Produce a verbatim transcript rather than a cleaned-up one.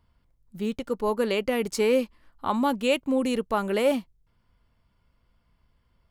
வீட்டுக்கு போக லேட் ஆயிடுச்சே, அம்மா கேட் மூடி இருப்பாங்களே.